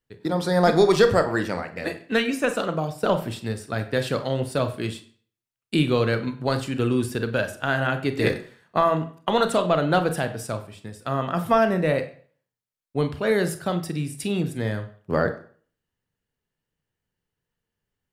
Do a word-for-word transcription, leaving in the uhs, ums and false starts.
You know what I'm saying? Like, what was your preparation like that? Now, you said something about selfishness. Like, that's your own selfish ego that wants you to lose to the best. And I get that. Yeah. Um, I want to talk about another type of selfishness. Um, I'm finding that when players come to these teams now, right,